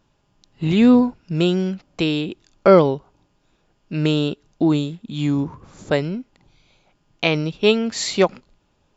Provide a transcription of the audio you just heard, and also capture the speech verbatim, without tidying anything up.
Liu Ming Teh Earl, May Ooi Yu Fen and Heng Siok